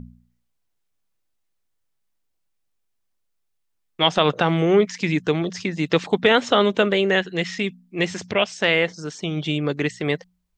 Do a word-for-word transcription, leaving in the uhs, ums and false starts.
Nossa, ela tá muito esquisita, muito esquisita. Eu fico pensando também ne- nesse, nesses processos, assim, de emagrecimento.